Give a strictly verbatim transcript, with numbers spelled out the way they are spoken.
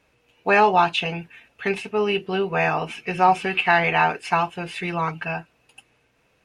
Whale watching, principally blue whales, is also carried out south of Sri Lanka.